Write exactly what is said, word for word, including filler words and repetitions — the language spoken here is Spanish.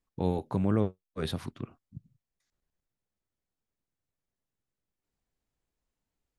¿O cómo lo ves a futuro?